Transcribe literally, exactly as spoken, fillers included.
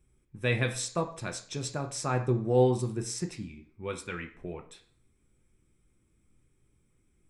"They have stopped us just outside the walls of the city," was the report.